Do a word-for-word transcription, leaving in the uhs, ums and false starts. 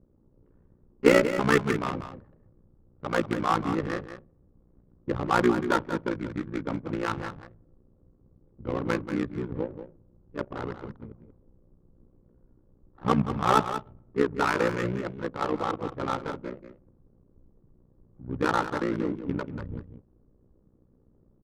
एक समय की मांग समय की मांग ये है कि हमारी ऊर्जा क्षेत्र की जितनी कंपनियां हैं, गवर्नमेंट पीएससी हो या प्राइवेट कंपनी, हम भारत के दायरे में ही अपने कारोबार को चला करके गुजारा करें, ये उनकी नप नहीं।